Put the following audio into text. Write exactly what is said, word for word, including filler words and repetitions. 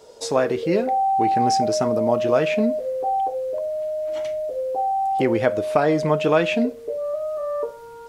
Oscillator here, we can listen to some of the modulation. Here we have the phase modulation.